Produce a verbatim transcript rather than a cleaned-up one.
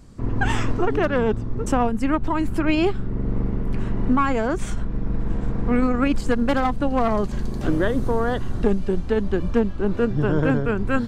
Look at it. So zero point three miles, we will reach the middle of the world. I'm ready for it. Dun, dun, dun, dun, dun, dun, dun, dun, dun, dun.